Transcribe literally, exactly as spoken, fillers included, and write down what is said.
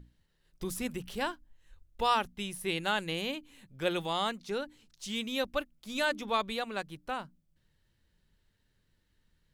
तुसें दिक्खेआ भारती सैना ने गलवान च चीनियें पर कि'यां जवाबी हमला कीता?